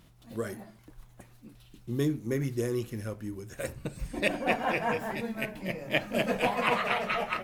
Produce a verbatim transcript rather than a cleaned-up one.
Right. Maybe, maybe Danny can help you with that. I can.